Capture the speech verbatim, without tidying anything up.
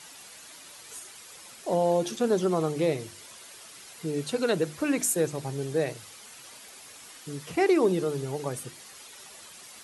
어 추천해 줄 만한 게 그 최근에 넷플릭스에서 봤는데 이 캐리 온이라는 영화가 있어요.